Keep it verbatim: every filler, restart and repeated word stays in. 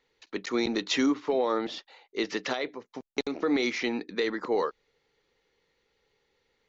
between the two forms is the type of information they record.